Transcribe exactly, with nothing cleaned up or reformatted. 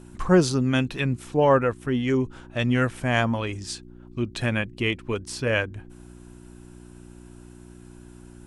imprisonment in Florida for you and your families," Lieutenant Gatewood said.